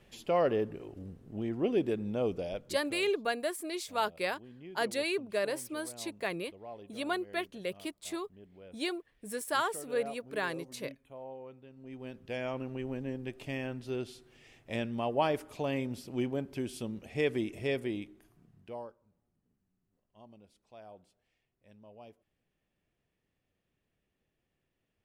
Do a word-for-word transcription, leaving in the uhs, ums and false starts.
चंदेल बंदस निश वाक़या अजाइब गरस मज छ कन्य यमन पेट लेखित छु यम ज़सास वरी प्रान छ। And my wife claims we went through some heavy, heavy, dark, ominous clouds, and my wife